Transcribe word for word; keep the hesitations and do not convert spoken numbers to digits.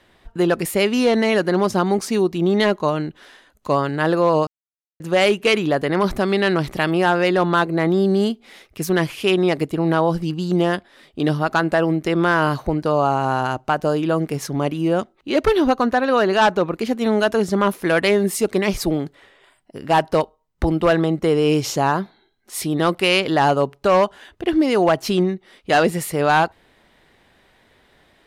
De lo que se viene, lo tenemos a Muxi Butinina con, con algo Baker, y la tenemos también a nuestra amiga Velo Magnanini, que es una genia que tiene una voz divina y nos va a cantar un tema junto a Pato Dillon, que es su marido. Y después nos va a contar algo del gato, porque ella tiene un gato que se llama Florencio, que no es un gato puntualmente de ella, sino que la adoptó, pero es medio guachín y a veces se va.